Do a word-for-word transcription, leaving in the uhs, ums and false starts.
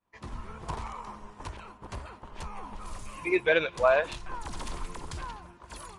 You think it's better than Flash?